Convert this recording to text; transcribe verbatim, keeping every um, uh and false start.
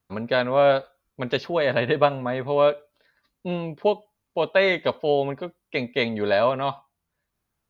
เหมือนกันว่า มันจะช่วยอะไรได้บ้างไหม? เพราะว่า อืม พวกโปเต้กับโฟมันก็เก่ง ๆ อยู่แล้วอะเนาะ